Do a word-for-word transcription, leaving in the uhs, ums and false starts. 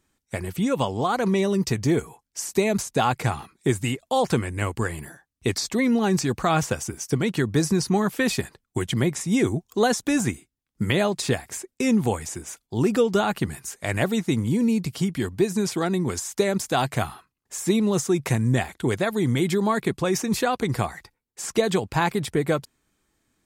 And if you have a lot of mailing to do, Stamps dot com is the ultimate no-brainer. It streamlines your processes to make your business more efficient, which makes you less busy. Mail checks, invoices, legal documents, and everything you need to keep your business running with Stamps dot com. Seamlessly connect with every major marketplace and shopping cart. Schedule package pickups.